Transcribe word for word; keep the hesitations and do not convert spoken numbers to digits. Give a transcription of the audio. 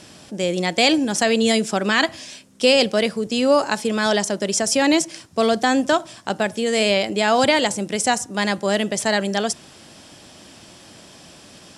de Dinatel nos ha venido a informar que el Poder Ejecutivo ha firmado las autorizaciones, por lo tanto, a partir de, de ahora las empresas van a poder empezar a brindarlos.